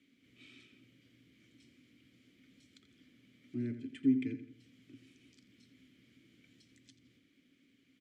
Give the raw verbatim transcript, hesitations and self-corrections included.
Might have to tweak it.